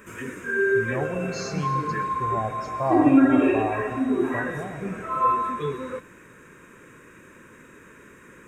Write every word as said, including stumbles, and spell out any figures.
No one seemed to have thought about that way.